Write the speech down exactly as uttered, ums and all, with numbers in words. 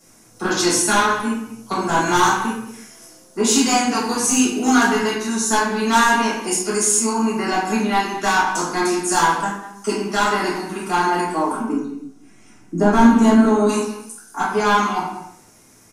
processati, condannati, decidendo così una delle più sanguinarie espressioni della criminalità organizzata che l'Italia repubblicana ricordi. Davanti a noi abbiamo